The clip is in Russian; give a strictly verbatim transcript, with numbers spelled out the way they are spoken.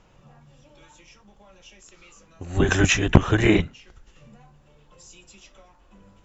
выключи эту хрень